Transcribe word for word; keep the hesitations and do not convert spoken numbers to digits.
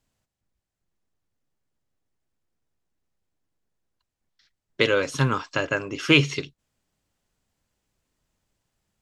Pero eso no está tan difícil.